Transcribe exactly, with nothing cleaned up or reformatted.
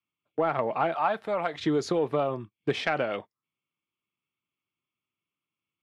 Wow, I, I felt like she was sort of um, the shadow.